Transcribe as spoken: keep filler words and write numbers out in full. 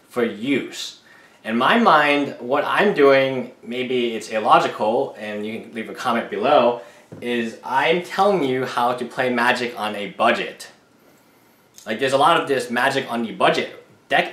for use. In my mind, what I'm doing, maybe it's illogical, and you can leave a comment below, is I'm telling you how to play Magic on a budget. Like, there's a lot of this Magic on the budget